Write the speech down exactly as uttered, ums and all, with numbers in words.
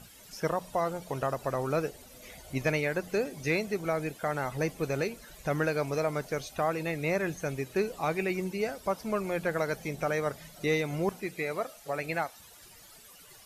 சிறப்பாக கொண்டாடப்பட உள்ளது. இதனையடுத்து ஜெயந்தி விழாவிற்கான அழைப்புதலை தமிழக முதலமைச்சர் ஸ்டாலினை நேரில் சந்தித்து அகில இந்திய பசுமை முன்னேற்ற கழகத்தின் தலைவர் ஏ எம் மூர்த்தி தேவர் வழங்கினார்.